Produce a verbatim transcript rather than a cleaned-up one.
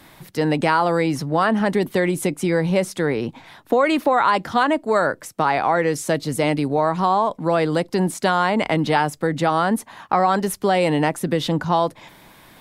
In the gallery's one hundred thirty-six year history, forty-four iconic works by artists such as Andy Warhol, Roy Lichtenstein, and Jasper Johns are on display in an exhibition called